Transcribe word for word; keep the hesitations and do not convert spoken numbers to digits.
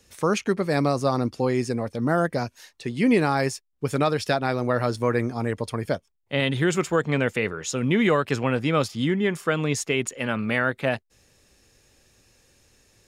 first group of Amazon employees in North America to unionize, with another Staten Island warehouse voting on April twenty-fifth. And here's what's working in their favor. So New York is one of the most union-friendly states in America.